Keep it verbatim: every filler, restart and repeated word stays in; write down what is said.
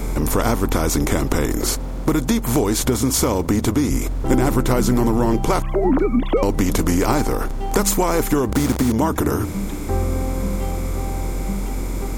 for advertising campaigns. But a deep voice doesn't sell B two B, and advertising on the wrong platform doesn't sell B two B either. That's why if you're a B two B marketer,